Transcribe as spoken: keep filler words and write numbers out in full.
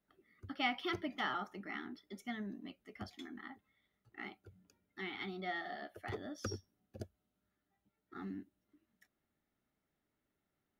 Okay, I can't pick that off the ground. It's gonna make the customer mad. Alright. Alright, I need to fry this. Um